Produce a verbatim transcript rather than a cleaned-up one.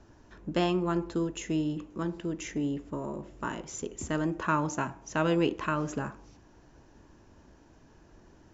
bank one two three one two three four five six seven tiles ah seven red tiles lah